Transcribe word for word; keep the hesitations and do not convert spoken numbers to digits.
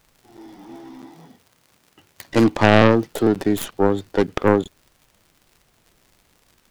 In parallel to this was the growth